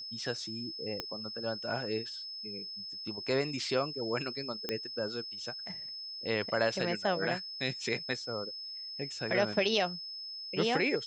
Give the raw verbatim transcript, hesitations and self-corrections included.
pizza así, eh, cuando te levantas es eh, tipo, qué bendición, qué bueno que encontré este pedazo de pizza eh, para Que me desayunar, ¿verdad? sobra. Sí, me sobra. Pero Exactamente. frío, Pero frío. frío,